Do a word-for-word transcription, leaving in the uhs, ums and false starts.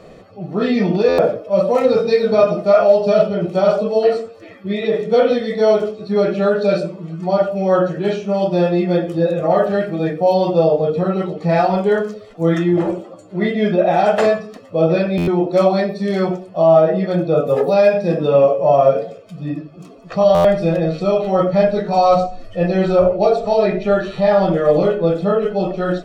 relive. Uh, one of the things about the Old Testament festivals, we, if, especially if you go to a church that's much more traditional than even in our church, where they follow the liturgical calendar, where you we do the Advent, but then you go into uh, even the, the Lent and the uh, the times and, and so forth, Pentecost, and there's a what's called a church calendar, a liturgical church